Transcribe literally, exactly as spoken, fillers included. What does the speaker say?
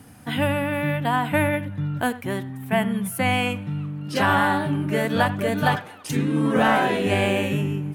I heard, I heard a good friend say, John, good luck, good luck to Rye.